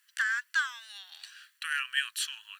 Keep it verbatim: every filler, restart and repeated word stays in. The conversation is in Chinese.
达到哦。对啊，没有错哦，